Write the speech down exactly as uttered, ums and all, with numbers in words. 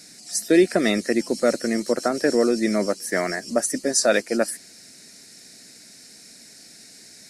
Storicamente ha ricoperto un importante ruolo di innovazione, basti pensare che la